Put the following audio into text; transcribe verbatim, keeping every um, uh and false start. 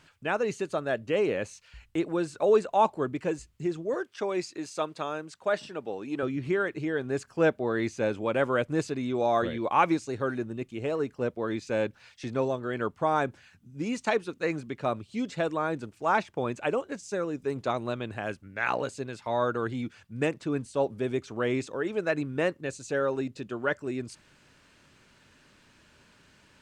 Now that he sits on that dais, it was always awkward because his word choice is sometimes questionable. You know, you hear it here in this clip where he says, whatever ethnicity you are. Right. You obviously heard it in the Nikki Haley clip where he said she's no longer in her prime. These types of things become huge headlines and flashpoints. I don't necessarily think Don Lemon has malice in his heart or he meant to insult Vivek's race or even that he meant necessarily to directly insult